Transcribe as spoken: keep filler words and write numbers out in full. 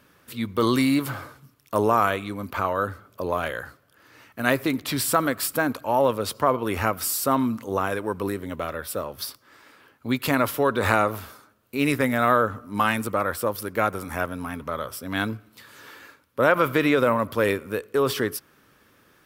If you believe a lie, you empower a liar. And I think to some extent, all of us probably have some lie that we're believing about ourselves. We can't afford to have anything in our minds about ourselves that God doesn't have in mind about us. Amen? But I have a video that I want to play that illustrates